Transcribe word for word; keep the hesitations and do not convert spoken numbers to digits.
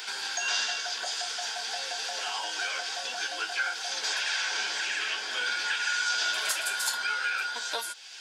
What the f